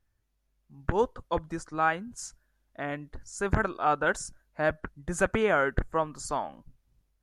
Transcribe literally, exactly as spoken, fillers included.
Both of these lines, and several others, have disappeared from the song.